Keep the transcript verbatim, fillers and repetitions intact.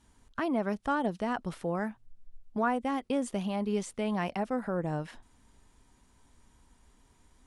I never thought of that before. Why, that is the handiest thing I ever heard of.